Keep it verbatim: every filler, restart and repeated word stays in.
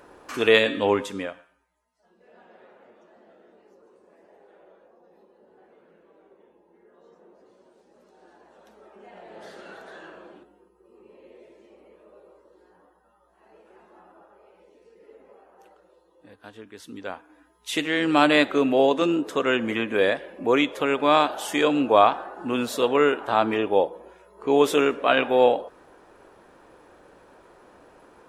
들에 노을지며 네, 다시 읽겠습니다. 칠 일 만에 그 모든 털을 밀되 머리털과 수염과 눈썹을 다 밀고 그 옷을 빨고